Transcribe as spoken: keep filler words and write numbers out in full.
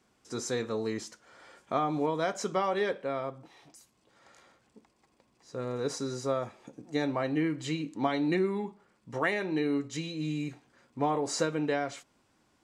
to say the least. Um, well, that's about it. Uh, so this is uh, again my new G, my new brand new G E Model seven dash